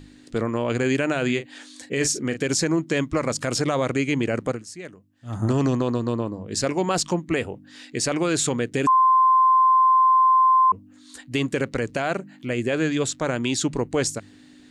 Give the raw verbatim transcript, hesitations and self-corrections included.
pero no agredir a nadie, es meterse en un templo, a rascarse la barriga y mirar para el cielo. Ajá. No, no, no, no, no, no, no. Es algo más complejo. Es algo de someter, de interpretar la idea de Dios para mí, su propuesta.